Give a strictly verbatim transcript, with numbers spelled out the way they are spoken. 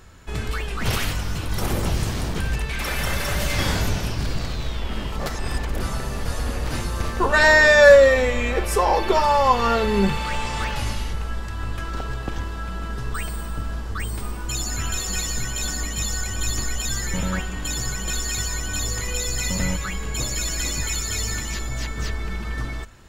Hooray! It's all gone!